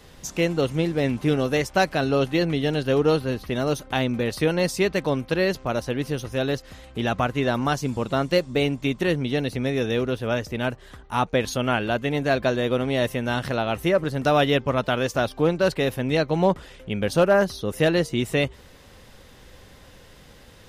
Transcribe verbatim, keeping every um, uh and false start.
que en dos mil veintiuno destacan los diez millones de euros destinados a inversiones, siete coma tres para servicios sociales y la partida más importante, veintitrés millones y medio de euros se va a destinar a personal. La teniente de alcalde de Economía y Hacienda, Ángela García, presentaba ayer por la tarde estas cuentas que defendía como inversoras sociales y dice: